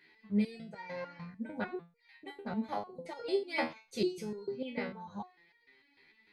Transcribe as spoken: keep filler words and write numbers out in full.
nêm và nước mắm. Nước mắm họ cũng cho ít nha, chỉ trừ khi nào mà họ